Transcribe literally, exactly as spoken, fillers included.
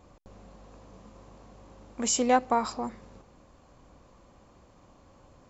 василя пахло